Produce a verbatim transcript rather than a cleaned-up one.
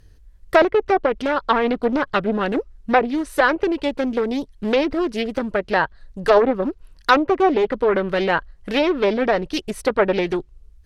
కలకత్తా పట్ల ఆయనకున్న అభిమానం మరియు శాంతినికేతన్లోని మేధో జీవితం పట్ల గౌరవం అంతగా లేకపోవడం వల్ల రే వెళ్ళడానికి ఇష్టపడలేదు.